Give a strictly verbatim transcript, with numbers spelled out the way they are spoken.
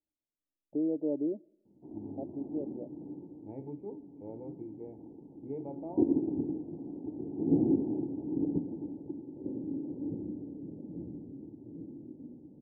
ठीक है, तो अभी आप पूछिए क्या? नहीं पूछूं? चलो ठीक है, ये बताओ